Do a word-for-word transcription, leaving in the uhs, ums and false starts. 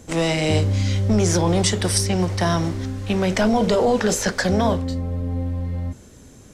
ומזרונים שתופסים אותם, אם הייתה מודעות לסכנות.